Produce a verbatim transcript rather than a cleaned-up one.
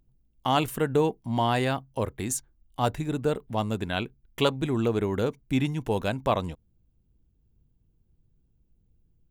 Alfredo മായ Ortiz അധികൃതർ വന്നതിനാൽ ക്ലബ്ബിലുള്ളവരോട് പിരിഞ്ഞുപോകാൻ പറഞ്ഞു.